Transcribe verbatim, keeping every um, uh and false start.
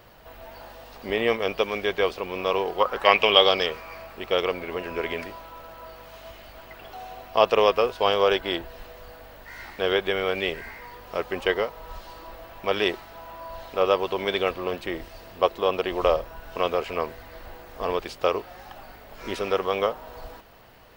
Minimum ఎంతమంది అయితే అవసరం ఉన్నారో ఒక ఏకాంతం లాగానే ఈ కార్యక్రమం నిర్వహించడం జరిగింది. ఆ తర్వాత స్వామివారికి నైవేద్యం ఇవన్నీ అర్పించాక మళ్ళీ దాదాపు తొమ్మిది గంటల నుంచి భక్తులు అందరికీ కూడా పునఃదర్శనం అనుమతిస్తారు. ఈ సందర్భంగా